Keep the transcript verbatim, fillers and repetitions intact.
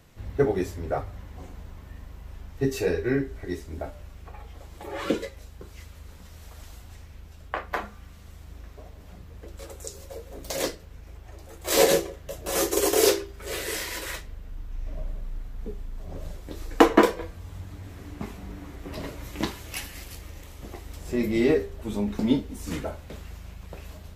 해보겠습니다. 해체를 하겠습니다. 세 개의 구성품이 있습니다.